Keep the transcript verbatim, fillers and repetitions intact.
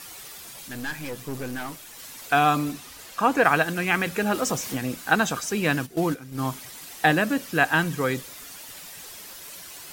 من ناحية جوجل ناو قادر على أنه يعمل كل هالقصص. يعني أنا شخصيا بقول أنه قلبت لأندرويد